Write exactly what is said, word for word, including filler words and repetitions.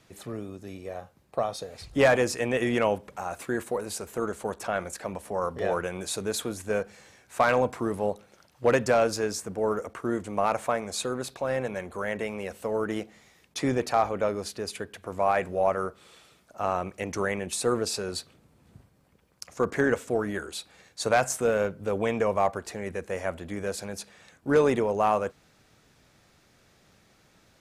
through the uh, process. Yeah, it is, and you know, uh, three or four. This is the third or fourth time it's come before our board, yeah. and so this was the final approval. What it does is the board approved modifying the service plan and then granting the authority to the Tahoe Douglas District to provide water um, and drainage services for a period of four years. So that's the, the window of opportunity that they have to do this, and it's really to allow the